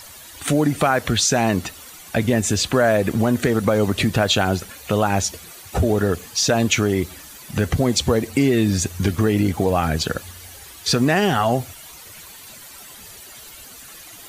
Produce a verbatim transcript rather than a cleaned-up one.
forty-five percent against the spread when favored by over two touchdowns the last quarter century. The point spread is the great equalizer. So now